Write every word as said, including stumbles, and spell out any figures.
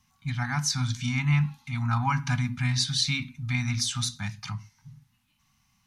Il ragazzo sviene e una volta ripresosi vede il suo spettro.